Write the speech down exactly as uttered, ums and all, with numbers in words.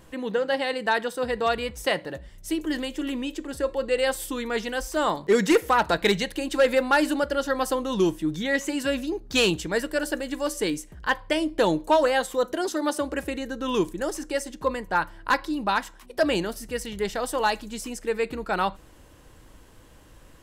mudando a realidade ao seu redor e etcétera. Simplesmente o limite pro seu poder é a sua imaginação. Eu de fato acredito que a gente vai ver mais uma transformação do Luffy. O Gear seis vai vir quente, mas eu quero saber de vocês. Até então, qual é a sua transformação preferida do Luffy? Não se esqueça de comentar aqui embaixo e também não se esqueça de deixar o seu like e de se inscrever aqui no canal.